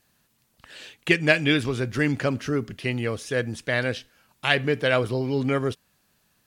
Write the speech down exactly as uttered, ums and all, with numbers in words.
Getting that news was a dream come true, Patino said in Spanish. I admit that I was a little nervous.